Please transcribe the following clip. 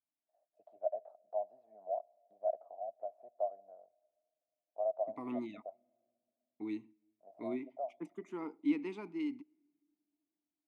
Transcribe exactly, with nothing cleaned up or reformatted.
c'est qu'il va être, dans dix-huit mois, il va être remplacé par une, voilà, par une Par une I A. Oui, Mais c'est oui. inquiétant. Est-ce que tu as il y a déjà des